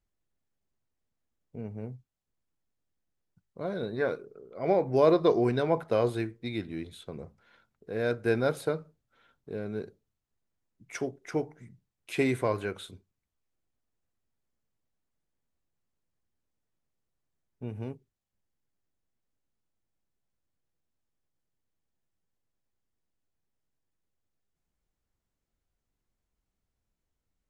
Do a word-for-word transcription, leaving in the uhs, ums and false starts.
Hı hı. Aynen ya, ama bu arada oynamak daha zevkli geliyor insana. Eğer denersen yani çok çok keyif alacaksın. Hı hı.